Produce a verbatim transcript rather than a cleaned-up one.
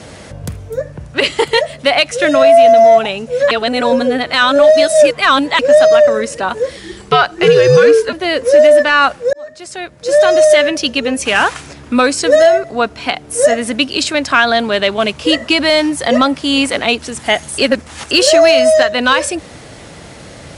They're extra noisy in the morning. Yeah, when they're normal, then now not we'll sit down and us up like a rooster. But anyway, most of the so there's about just so just under seventy gibbons here. Most of them were pets. So there's a big issue in Thailand where they want to keep gibbons and monkeys and apes as pets. Yeah, the issue is that they're nice and